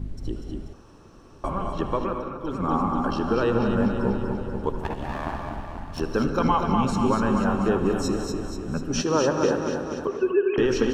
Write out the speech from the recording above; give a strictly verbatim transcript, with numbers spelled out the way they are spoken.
Že Pavla Trnku znám a že byla jeho jmenkou. Že Trnka má u ní schované nějaké věci. Netušila jaké, protože je